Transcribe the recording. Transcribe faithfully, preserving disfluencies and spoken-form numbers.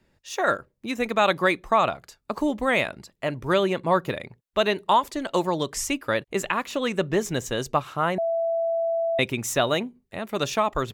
Sure, you think about a great product, a cool brand, and brilliant marketing, but an often overlooked secret is actually the businesses behind making selling, and for the shoppers,